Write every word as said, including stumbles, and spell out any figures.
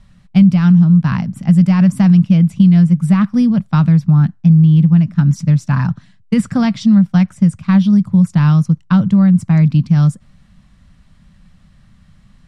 and down-home vibes. As a dad of seven kids, he knows exactly what fathers want and need when it comes to their style. This collection reflects his casually cool styles with outdoor-inspired details